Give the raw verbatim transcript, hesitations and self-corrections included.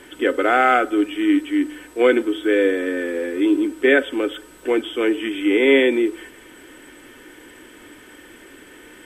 quebrado, de, de ônibus é, em, em péssimas condições de higiene.